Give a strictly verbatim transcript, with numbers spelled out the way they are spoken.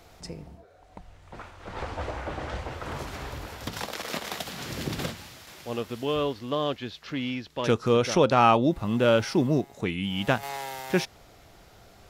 Sí.这棵硕大无朋的树木毁于一旦，这是